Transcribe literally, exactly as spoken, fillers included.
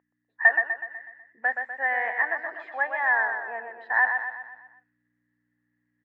حلو، بس أنا ذوقي شوية يعني مش عارفة.